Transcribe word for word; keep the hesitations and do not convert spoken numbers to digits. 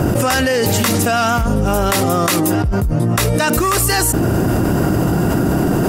Valejita Takuses